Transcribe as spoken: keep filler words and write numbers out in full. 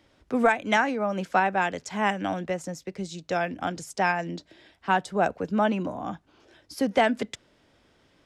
But right now you're only five out of ten on business because you don't understand how to work with money more. So then for